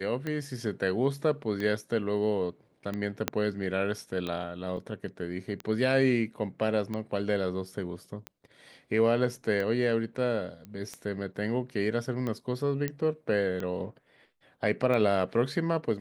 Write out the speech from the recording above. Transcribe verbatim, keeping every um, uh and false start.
The Office, si se te gusta, pues ya este luego también te puedes mirar este la, la otra que te dije y pues ya ahí comparas, ¿no? ¿Cuál de las dos te gustó? Igual este, oye, ahorita este me tengo que ir a hacer unas cosas, Víctor, pero ahí para la próxima, pues